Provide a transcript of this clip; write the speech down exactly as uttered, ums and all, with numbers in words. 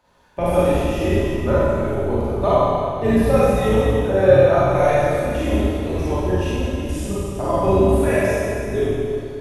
para fazer xixi, né, ou coisa tal, eles faziam é, atrás das cortinas. Então tinha uma cortina e isso estava rolando festa, entendeu?